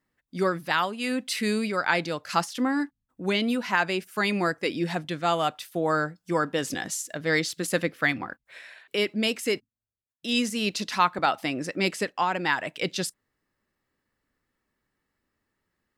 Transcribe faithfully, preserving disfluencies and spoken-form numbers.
your value to your ideal customer when you have a framework that you have developed for your business, a very specific framework. It makes it easy to talk about things. It makes it automatic. It just